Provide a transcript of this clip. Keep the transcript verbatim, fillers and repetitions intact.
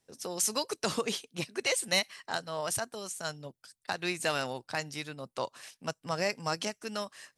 そう、すごく遠い、逆ですね。あの、佐藤さんの軽井沢を感じるのと、ま、真逆真逆の